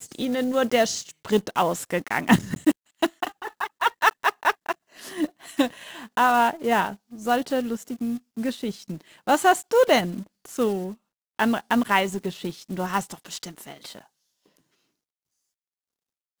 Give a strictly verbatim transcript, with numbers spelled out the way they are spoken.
ist ihnen nur der Sprit ausgegangen. Aber ja, solche lustigen Geschichten. Was hast du denn zu an, an Reisegeschichten? Du hast doch bestimmt welche.